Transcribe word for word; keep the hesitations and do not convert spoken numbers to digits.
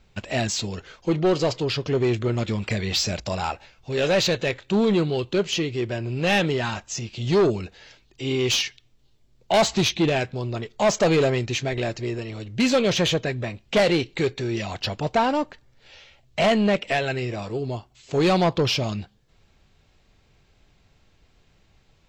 Hát elszór, hogy borzasztó sok lövésből nagyon kevésszer talál, hogy az esetek túlnyomó többségében nem játszik jól, és azt is ki lehet mondani, azt a véleményt is meg lehet védeni, hogy bizonyos esetekben kerékkötője a csapatának, ennek ellenére a Róma folyamatosan